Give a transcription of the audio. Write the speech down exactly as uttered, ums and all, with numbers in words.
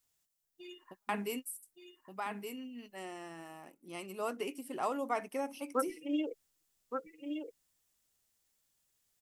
وبعدين وبعدين آه يعني اللي هو اتضايقتي في الاول وبعد كده ضحكتي. بصي بصي